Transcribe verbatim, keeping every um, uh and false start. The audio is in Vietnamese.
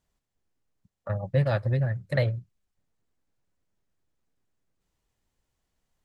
Ờ, biết rồi, tôi biết rồi cái này.